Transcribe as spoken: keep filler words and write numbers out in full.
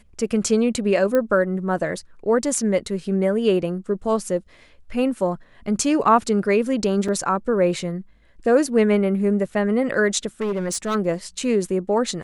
to continue to be overburdened mothers, or to submit to a humiliating, repulsive, painful, and too often gravely dangerous operation. Those women in whom the feminine urge to freedom is strongest choose the abortionist.